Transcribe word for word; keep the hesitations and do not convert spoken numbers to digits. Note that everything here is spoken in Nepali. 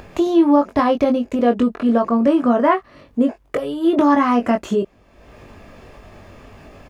ती युवक टाइटानिकतिर डुब्की लगाउँदै गर्दा निकै डराएका थिए।